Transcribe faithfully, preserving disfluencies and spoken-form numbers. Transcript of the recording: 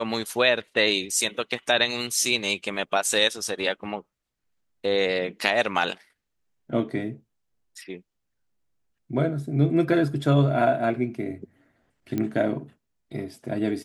muy fuerte y siento que estar en un cine y que me pase eso sería como eh, caer mal. Ok. Sí. Bueno, sí, nu- nunca había escuchado a, a alguien que, que nunca este, haya